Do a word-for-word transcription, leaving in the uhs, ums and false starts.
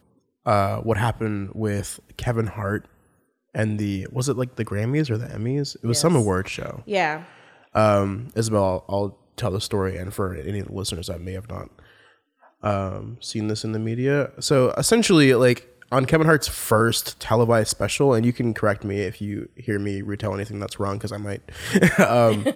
uh, what happened with Kevin Hart and the, was it like the Grammys or the Emmys? It was yes. some award show. Yeah. Um, Isabel, I'll, I'll tell the story, and for any of the listeners that may have not um, seen this in the media. So essentially, like on Kevin Hart's first televised special, and you can correct me if you hear me retell anything that's wrong, because I might. um,